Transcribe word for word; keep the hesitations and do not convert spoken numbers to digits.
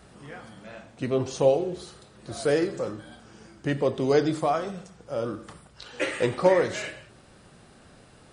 Yeah. Give them souls to save and people to edify and encourage.